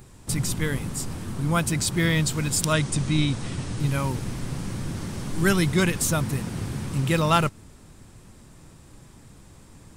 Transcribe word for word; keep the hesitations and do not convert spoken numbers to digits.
experience. We want to experience what it's like to be, you know, really good at something and get a lot of